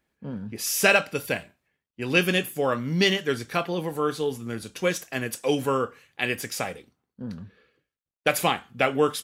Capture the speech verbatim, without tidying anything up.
Mm. You set up the thing. You live in it for a minute. There's a couple of reversals, then there's a twist, and it's over, and it's exciting. Mm. That's fine. That works